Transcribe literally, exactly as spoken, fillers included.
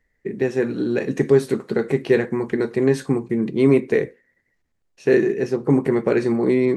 de hacer la- el tipo de estructura que quiera, como que no tienes como que un límite. Se- Eso como que me parece muy,